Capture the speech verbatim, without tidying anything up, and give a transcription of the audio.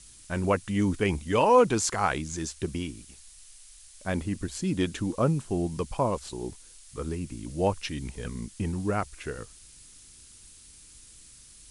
And what do you think your disguise is to be?" And he proceeded to unfold the parcel, the lady watching him in rapture.